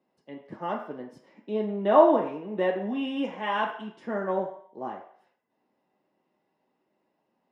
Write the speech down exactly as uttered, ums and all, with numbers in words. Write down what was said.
and confidence in knowing that we have eternal life.